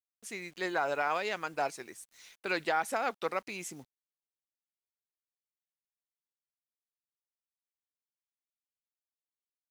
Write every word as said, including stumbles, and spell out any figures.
Sí, le ladraba y a mandárseles, pero ya se adaptó rapidísimo.